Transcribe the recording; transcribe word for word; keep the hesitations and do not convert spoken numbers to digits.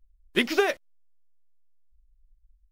行くぜ。